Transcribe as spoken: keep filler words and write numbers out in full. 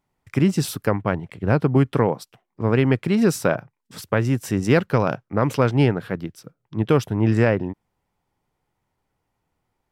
Кризис у компании когда-то будет рост. Во время кризиса с позиции зеркала нам сложнее находиться. Не то, что нельзя или